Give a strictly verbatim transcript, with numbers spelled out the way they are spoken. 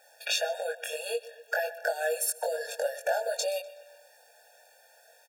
रिक्षा मोडली काय काळीज कलकलता म्हजें.